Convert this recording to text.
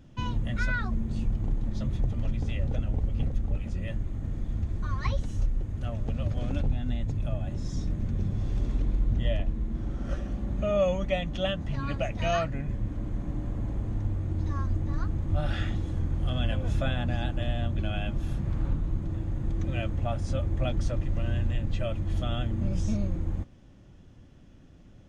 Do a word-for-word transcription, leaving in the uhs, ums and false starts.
And some, something from Ollie's ear. I don't know what we're getting from Ollie's ear. Ice? No, we're not, we're not going there to get ice. Yeah. Oh, we're going glamping in the back garden. Oh, I might have a fan out there. I'm going to have, I'm going to have a plug, so, plug socket running there and charge my phones.